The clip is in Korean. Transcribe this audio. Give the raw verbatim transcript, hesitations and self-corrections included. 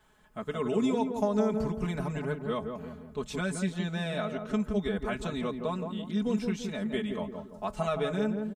아, 그리고 로니 워커는 브루클린에 합류를 했고요. 또 지난 시즌에 아주 큰 폭의 발전을 이뤘던 이 일본 출신 엔비에이 리거 와타나베는